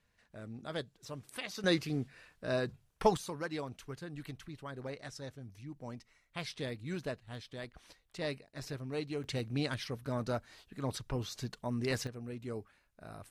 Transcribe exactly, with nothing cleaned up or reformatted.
Um, I've had some fascinating uh, posts already on Twitter, and you can tweet right away, S A F M Viewpoint, hashtag, use that hashtag, tag S A F M Radio, tag me, Ashraf Garda. You can also post it on the S A F M Radio uh,